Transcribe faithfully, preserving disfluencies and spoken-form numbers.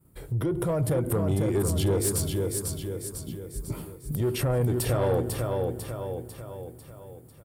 Good content for me is just, just, just, just, you're trying to tell, tell, tell, tell, tell.